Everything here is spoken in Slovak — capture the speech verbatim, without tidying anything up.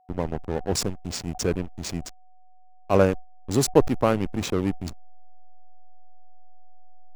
tu mám okolo osem tisíc, sedem tisíc, ale zo Spotify mi prišiel výpis